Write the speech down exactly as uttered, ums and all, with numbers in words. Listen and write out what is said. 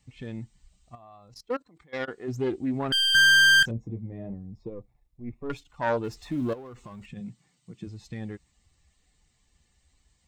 function uh, start compare is that we want a sensitive manner, and so we first call this toLower function, which is a standard